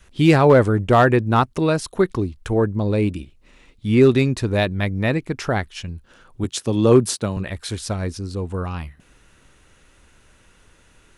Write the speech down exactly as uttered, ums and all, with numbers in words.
He, however, darted not the less quickly toward Milady, yielding to that magnetic attraction which the lodestone exercises over iron.